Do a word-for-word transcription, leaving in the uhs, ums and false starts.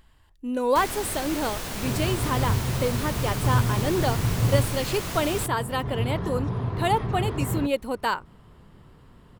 नोआचा संघ विजयी झाला तेव्हा त्याचा आनंद रसरशीतपणे साजरा करण्यातून ठळकपणे दिसून येत होता.